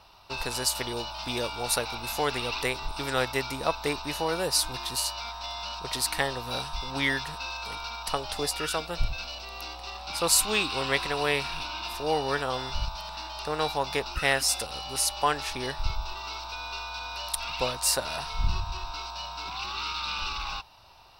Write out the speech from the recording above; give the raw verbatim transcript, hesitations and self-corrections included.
because this video will be up most likely before the update, even though I did the update before this, which is which is kind of a weird like tongue twist or something. So sweet, we're making our way forward. Um, don't know if I'll get past uh, the sponge here, but uh,